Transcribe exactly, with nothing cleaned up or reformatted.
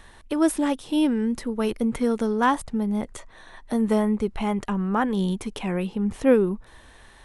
It was like him to wait until the last minute and then depend on money to carry him through.